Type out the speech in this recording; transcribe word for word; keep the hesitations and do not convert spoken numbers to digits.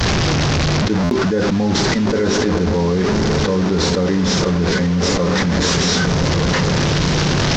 The book that most interested the boy told the stories of the famous alchemists.